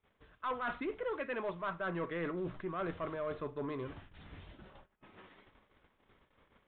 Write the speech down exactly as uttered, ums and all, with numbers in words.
Aún así creo que tenemos más daño que él. Uf, qué mal he farmeado esos dos minions.